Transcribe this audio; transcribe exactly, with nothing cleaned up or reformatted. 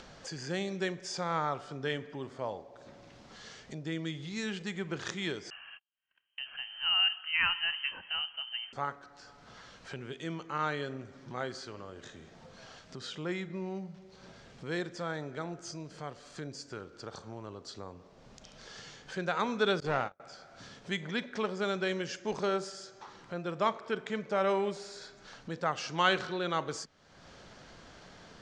zu sehen dem Zar von dem pur Volk, in dem er jirstige begiert, Fakt von wir im Eien meisse und euch. Das Leben wird sein ganzen verfinstert, Rachmona Litzlan. Von der anderen Seite, wie glücklich sind in dem Spuches, wenn der Doktor kommt heraus mit einem Schmeichel in einer Beziehung.